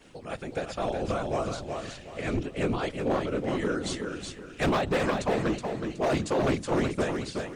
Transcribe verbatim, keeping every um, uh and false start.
I think that's how old I was. And in my formative years, and my dad told me, well, he told me three things.